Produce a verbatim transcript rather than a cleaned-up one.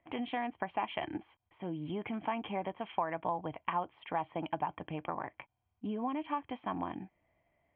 insurance for sessions so you can find care that's affordable without stressing about the paperwork. You want to talk to someone.